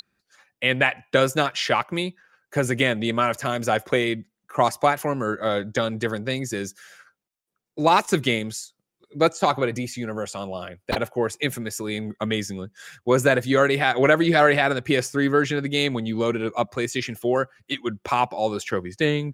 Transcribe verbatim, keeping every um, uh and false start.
And that does not shock me because, again, the amount of times I've played cross-platform or uh, done different things is lots of games. Let's talk about a D C Universe Online. That, of course, infamously and amazingly, was that if you already had whatever you already had in the P S three version of the game, when you loaded up PlayStation four, it would pop all those trophies. Ding,